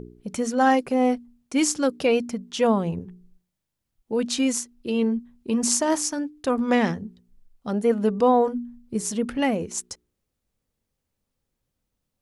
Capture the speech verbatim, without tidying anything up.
It is like a dislocated joint, which is in incessant torment until the bone is replaced.